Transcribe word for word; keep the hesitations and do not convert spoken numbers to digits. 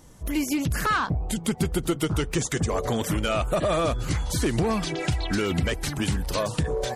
plus ultra. Qu'est-ce que tu racontes, Luna? C'est moi, le mec plus ultra.